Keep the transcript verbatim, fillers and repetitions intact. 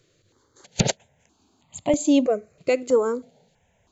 спасибо как дела